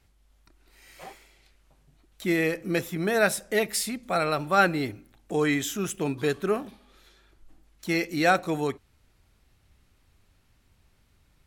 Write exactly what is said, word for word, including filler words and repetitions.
Και μεθημέρας έξι παραλαμβάνει ο Ιησούς τον Πέτρο και Ιάκωβο